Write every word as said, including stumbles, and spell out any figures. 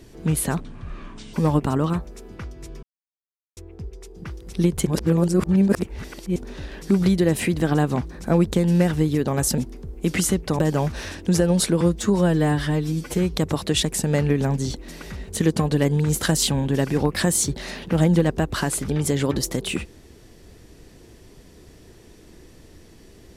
Mais ça, on en reparlera. L'été, l'oubli de la fuite vers l'avant, un week-end merveilleux dans la semaine. Et puis septembre, Adam nous annonce le retour à la réalité qu'apporte chaque semaine le lundi. C'est le temps de l'administration, de la bureaucratie, le règne de la paperasse et des mises à jour de statut.